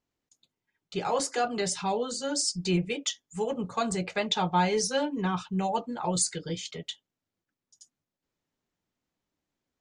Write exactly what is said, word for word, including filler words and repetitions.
Die Ausgaben des Hauses de Witt wurden konsequenterweise nach Norden ausgerichtet.